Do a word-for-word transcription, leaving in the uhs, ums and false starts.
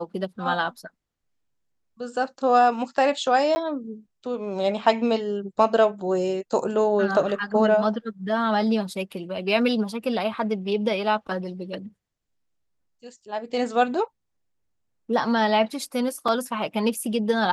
وكده في اه الملعب، صح؟ بالظبط، هو مختلف شوية. طو- يعني حجم المضرب وتقله انا وتقل حجم الكورة. المضرب ده عمل لي مشاكل بقى، بيعمل مشاكل لاي حد بيبدأ يلعب بادل بجد. تلعبي تنس برضو؟ لا، ما لعبتش تنس خالص في حياتي، كان نفسي جدا